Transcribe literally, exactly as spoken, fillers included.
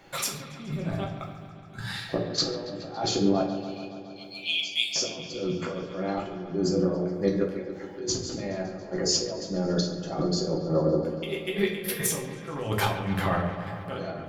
sort of old fashioned, like someone to for, for an afternoon visit, or like maybe they'll pick up a businessman, or like a salesman, or some traveling salesman, or whatever. If it's a literal calling card, but yeah.